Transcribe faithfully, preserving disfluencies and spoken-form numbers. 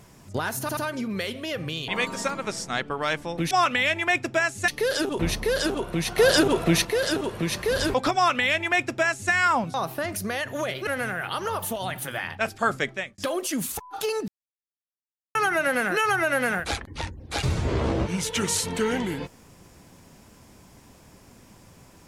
Last time you made me a meme. You make the sound of a sniper rifle. Come on, man, you make the best sound. Oh, come on, man, you make the best sounds. Oh, thanks, man. Wait, no, no, no, no, I'm not falling for that. That's perfect, thanks. Don't you fucking... No, no, no, no, no, no, no, no, no, no. He's just standing.